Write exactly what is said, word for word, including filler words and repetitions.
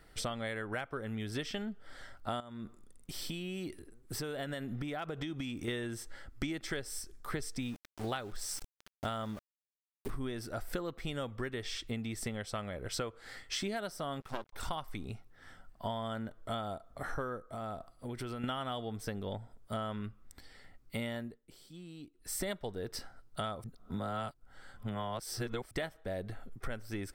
songwriter, rapper, and musician. Um, he so and then Beabadoobee is Beatrice Christie Laus, um, who is a Filipino-British indie singer-songwriter. So she had a song called Coffee on uh, her, uh, which was a non-album single, um, and he sampled it. Uh, uh, Deathbed, parentheses,